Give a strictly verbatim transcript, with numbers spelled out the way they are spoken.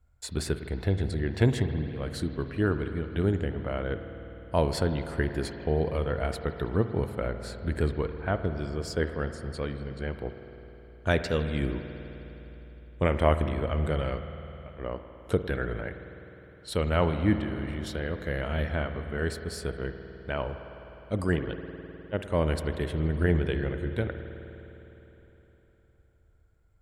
specific intention. So your intention can be like super pure, but if you don't do anything about it, all of a sudden you create this whole other aspect of ripple effects. Because what happens is, let's say for instance, I'll use an example. I tell you, when I'm talking to you, I'm gonna, I don't know, cook dinner tonight. So now what you do is you say, okay, I have a very specific, now, agreement. You have to call it an expectation, an agreement that you're gonna cook dinner.